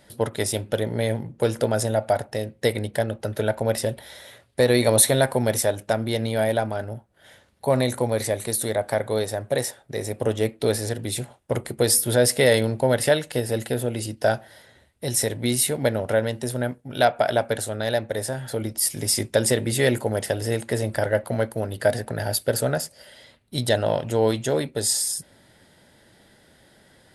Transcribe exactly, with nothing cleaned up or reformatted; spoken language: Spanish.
porque siempre me he vuelto más en la parte técnica, no tanto en la comercial, pero digamos que en la comercial también iba de la mano con el comercial que estuviera a cargo de esa empresa, de ese proyecto, de ese servicio, porque pues tú sabes que hay un comercial que es el que solicita el servicio, bueno, realmente es una, la, pa- la persona de la empresa solicita el servicio y el comercial es el que se encarga como de comunicarse con esas personas y ya no, yo voy yo y pues